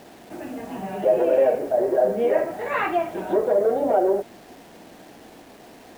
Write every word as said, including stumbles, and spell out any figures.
वो तो हमें नहीं मालूम।